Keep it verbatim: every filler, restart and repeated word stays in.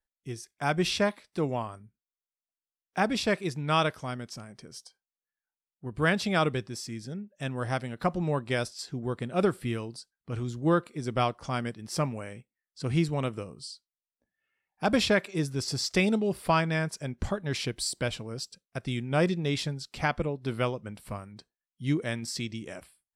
is Abhishek Dhawan. Abhishek is not a climate scientist. We're branching out a bit this season, and we're having a couple more guests who work in other fields, but whose work is about climate in some way, so he's one of those. Abhishek is the Sustainable Finance and Partnerships Specialist at the United Nations Capital Development Fund, U N C D F.